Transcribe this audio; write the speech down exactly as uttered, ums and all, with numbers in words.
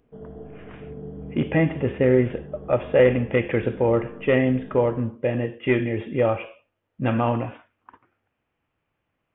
He painted a series of sailing pictures aboard James Gordon Bennett Junior's yacht, "Nimona".